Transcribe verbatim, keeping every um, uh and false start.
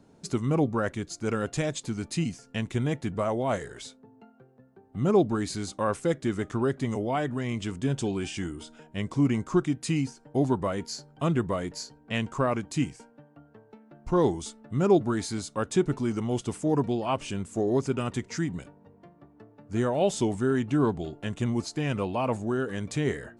of metal brackets that are attached to the teeth and connected by wires. Metal braces are effective at correcting a wide range of dental issues, including crooked teeth, overbites, underbites, and crowded teeth. Pros: metal braces are typically the most affordable option for orthodontic treatment. They are also very durable and can withstand a lot of wear and tear.